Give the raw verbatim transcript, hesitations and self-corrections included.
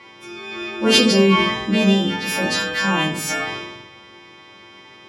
What do we need different kinds?